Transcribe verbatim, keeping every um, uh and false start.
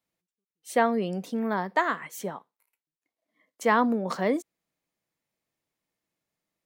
湘云听了大笑。贾母很